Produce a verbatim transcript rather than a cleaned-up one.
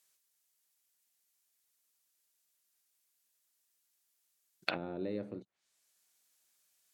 آآ ليّا في ال